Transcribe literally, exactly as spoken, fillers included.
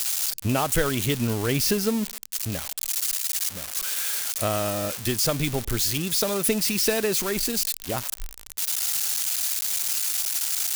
Not very hidden racism? No. No. Uh, did some people perceive some of the things he said as racist? Yeah.